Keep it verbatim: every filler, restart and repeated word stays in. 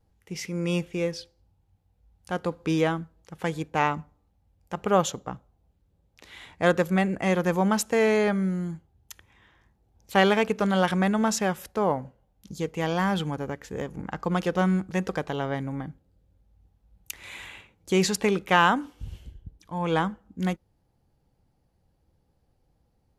τις συνήθειες, τα τοπία, τα φαγητά, τα πρόσωπα. Ερωτευme... Ερωτευόμαστε, θα έλεγα, και τον αλλαγμένο μας σε αυτό, γιατί αλλάζουμε όταν ταξιδεύουμε, ακόμα και όταν δεν το καταλαβαίνουμε. Και ίσως τελικά όλα να